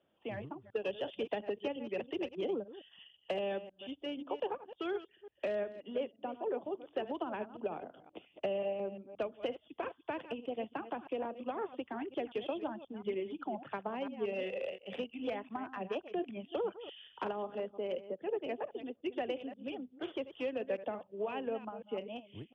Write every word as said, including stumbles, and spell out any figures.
C'est un centre de recherche qui est associé à l'Université McGill. Euh, puis c'est une conférence sur, euh, les, dans le fond, le rôle du cerveau dans la douleur. Euh, donc, c'est super, super intéressant parce que la douleur, c'est quand même quelque chose dans la kinésiologie qu'on travaille euh, régulièrement avec, là, bien sûr. Alors, euh, c'est, c'est très intéressant. Puis je me suis dit que j'allais résumer un petit peu ce que le docteur Roy là, mentionnait oui.